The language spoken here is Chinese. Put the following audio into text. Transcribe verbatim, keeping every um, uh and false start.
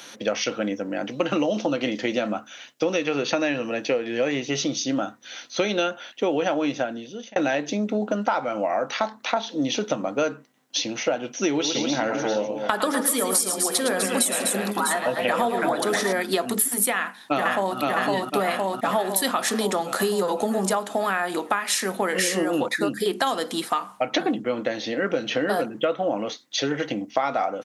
比较适合你怎么样，就不能笼统的给你推荐嘛，总得就是相当于什么呢，就了解一些信息嘛。所以呢，就我想问一下，你之前来京都跟大阪玩，他他是你是怎么个形式啊？就自由行还是说啊？都是自由行。我这个人不喜欢跟团， okay, 然后我就是也不自驾，嗯、然后、嗯、然后对，然后最好是那种可以有公共交通啊，有巴士或者是火车可以到的地方。嗯、啊，这个你不用担心，日本全日本的交通网络其实是挺发达的。